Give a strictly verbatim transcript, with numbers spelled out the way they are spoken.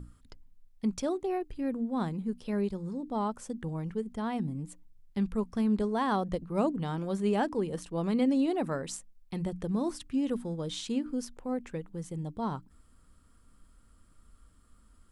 until there appeared one who carried a little box adorned with diamonds and proclaimed aloud that Grognon was the ugliest woman in the universe, and that the most beautiful was she whose portrait was in the box.